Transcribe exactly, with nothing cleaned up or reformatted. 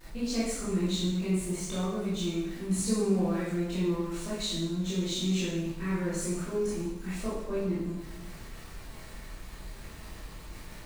Each exclamation against this dog of a Jew, and still more every general reflection on Jewish usury, avarice and cruelty, I felt poignantly.